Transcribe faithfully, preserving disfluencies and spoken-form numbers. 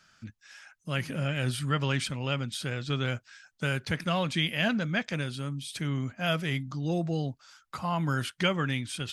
like uh, as Revelation eleven says, or the, the technology and the mechanisms to have a global commerce governing system.